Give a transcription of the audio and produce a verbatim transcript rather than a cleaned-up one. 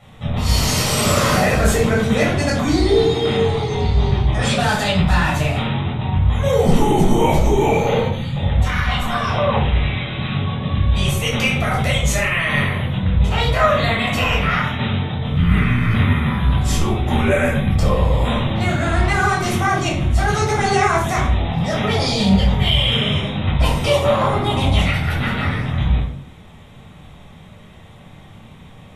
Era sempre più verde da qui! Lasciata in pace! Viste che partenza! Sei tu la mia cena! Mmm, succulento! No, no, ti sbagli! Sono tutte belle ossa! Che buone!